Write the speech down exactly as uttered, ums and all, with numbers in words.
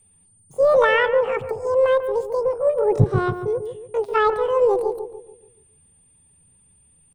Hier lagen auch die ehemals wichtigen U-Boot-Häfen und weitere Mittel